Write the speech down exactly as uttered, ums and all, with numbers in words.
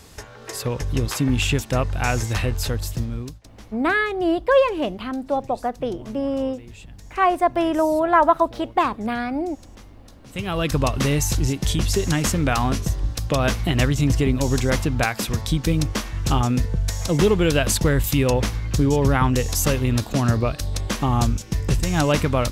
So you'll see me shift up as the head starts to move. หน้านี้ก็ยังเห็นทำตัวปกติดีใครจะไปรู้ล่ะว่าเขาคิดแบบนั้น The thing I like about this is it keeps it nice and balanced, but and everything's getting over directed back, so we're keeping um, a little bit of that square feel. We will round it slightly in the corner, but um, the thing I like about it